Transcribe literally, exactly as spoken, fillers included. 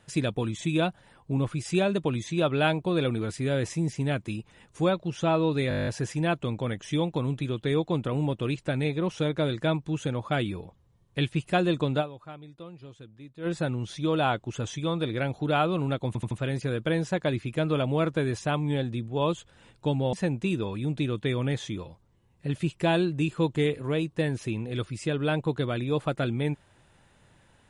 Si la policía, un oficial de policía blanco de la Universidad de Cincinnati, fue acusado de asesinato en conexión con un tiroteo contra un motorista negro cerca del campus en Ohio. El fiscal del condado Hamilton, Joseph Dieters, anunció la acusación del gran jurado en una conferencia de prensa, calificando la muerte de Samuel DuBois como sentido y un tiroteo necio. El fiscal dijo que Ray Tenzin, el oficial blanco que valió fatalmente